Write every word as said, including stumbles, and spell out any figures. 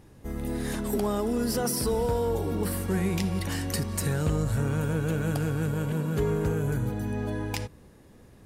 Why was I so afraid to tell her?